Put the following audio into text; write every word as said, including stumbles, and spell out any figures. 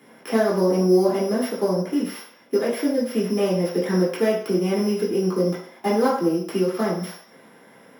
Terrible in war and merciful in peace, your Excellency's name has become a dread to the enemies of England and lovely to your friends.